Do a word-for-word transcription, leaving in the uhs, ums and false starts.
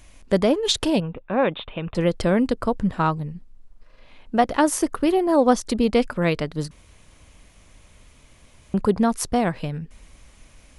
The Danish king urged him to return to Copenhagen. But as the Quirinal was to be decorated with gold, could not spare him.